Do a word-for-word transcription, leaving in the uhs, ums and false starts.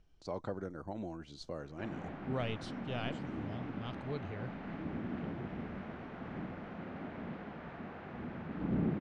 It's all covered under homeowners as far as I know. Right. Yeah. I, well, knock wood here.